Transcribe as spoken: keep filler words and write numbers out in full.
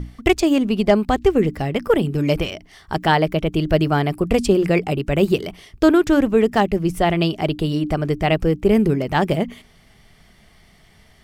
குற்றச்செயல் விகிதம் பத்து விழுக்காடு குறைந்துள்ளது. அக்காலகட்டத்தில் பதிவான குற்றச்செயல்கள் அடிப்படையில் தொன்னூற்றோரு விழுக்காட்டு விசாரணை அறிக்கையை தமது தரப்பு திறந்துள்ளதாக